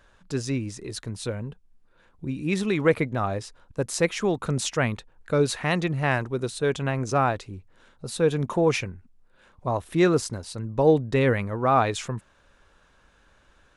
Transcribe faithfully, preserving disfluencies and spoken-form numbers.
disease is concerned, we easily recognize that sexual constraint goes hand in hand with a certain anxiety, a certain caution, while fearlessness and bold daring arise from